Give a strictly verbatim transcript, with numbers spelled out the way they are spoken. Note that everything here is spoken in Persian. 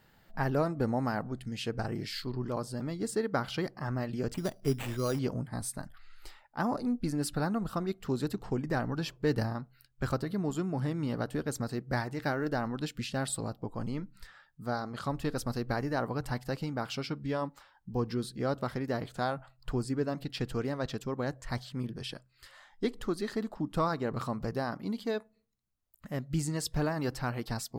الان به ما مربوط میشه برای شروع لازمه یه سری بخشای عملیاتی و اجرایی اون هستن. اما این بیزنس پلن رو میخوام یک توضیحات کلی در موردش بدم به خاطر که موضوع مهمیه و توی قسمت‌های بعدی قراره در موردش بیشتر صحبت بکنیم و میخوام توی قسمت‌های بعدی در واقع تک تک این بخشاشو بیام با جزئیات و خیلی دقیق‌تر توضیح بدم که چطوری هم و چطور باید تکمیل بشه. یک توضیح خیلی کوتاه اگر بخوام بدم اینه که بیزنس پلن یا طرح کسب و